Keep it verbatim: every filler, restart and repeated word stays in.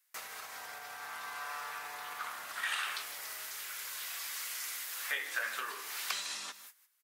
Hey, time to root.